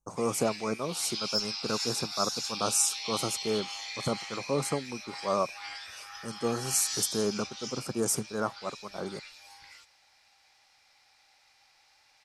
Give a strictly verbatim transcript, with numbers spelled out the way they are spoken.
los juegos sean buenos, sino también creo que es en parte por las cosas que, o sea, porque los juegos son multijugador. Entonces, este, lo que yo prefería siempre era jugar con alguien.